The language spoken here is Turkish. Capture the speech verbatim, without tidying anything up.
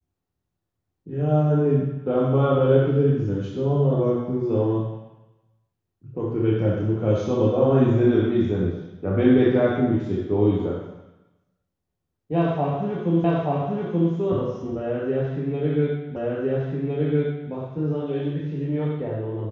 Yani ben bayağı merak ederek izlemiştim ama baktığın zaman çok da beklentimi karşılamadı ama izlenir mi izlenir. Ya benim beklentim yüksekti o yüzden. Ya farklı bir konu ya farklı bir konusu var aslında ya. Diğer filmlere göre bayağı diğer filmlere göre baktığın zaman öyle bir film yok yani ona